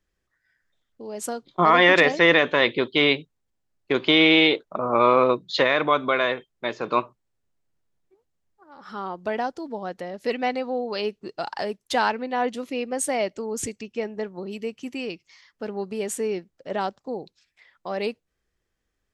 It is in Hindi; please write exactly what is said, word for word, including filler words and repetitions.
तो ऐसा हाँ मतलब यार, कुछ है। ऐसे ही रहता है क्योंकि क्योंकि अ, शहर बहुत बड़ा है वैसे तो। हाँ बड़ा तो बहुत है। फिर मैंने वो एक, एक चार मीनार जो फेमस है तो सिटी के अंदर वही देखी थी एक, पर वो भी ऐसे रात को। और एक